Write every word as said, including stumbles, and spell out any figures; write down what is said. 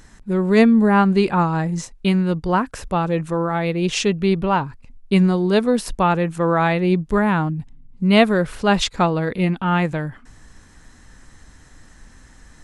The rim round the eyes in the black-spotted variety should be black, in the liver-spotted variety brown, never flesh color in either.